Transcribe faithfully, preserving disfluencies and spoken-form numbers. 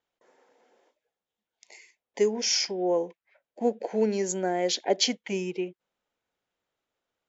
ты ушел куку не знаешь а четыре